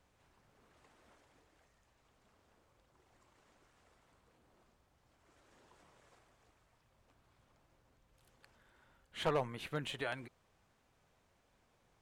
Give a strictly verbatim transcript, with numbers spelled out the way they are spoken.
Shalom, ich wünsche dir einen